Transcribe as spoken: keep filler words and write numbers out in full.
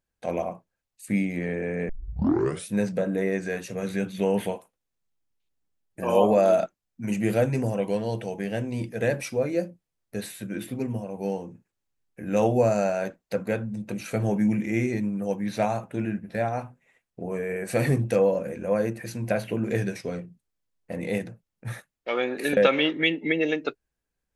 طالعة في آه، في ناس بقى اللي هي زي شبه زياد زازا، اللي اه. هو مش بيغني مهرجانات، هو بيغني راب شوية بس بأسلوب المهرجان. اللي هو انت بجد انت مش فاهم هو بيقول ايه، ان هو بيزعق طول البتاعة. وفاهم انت هو- اللي هو ايه، تحس ان انت عايز تقول له اهدى شوية، يعني اهدى طب انت كفاية. مين مين مين اللي انت